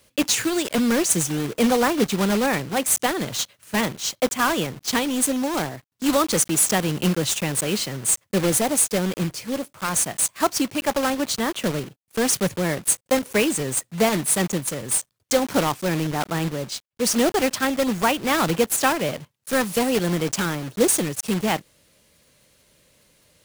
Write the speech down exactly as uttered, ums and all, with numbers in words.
It truly immerses you in the language you want to learn, like Spanish, French, Italian, Chinese, and more. You won't just be studying English translations. The Rosetta Stone intuitive process helps you pick up a language naturally, first with words, then phrases, then sentences. Don't put off learning that language. There's no better time than right now to get started. For a very limited time, listeners can get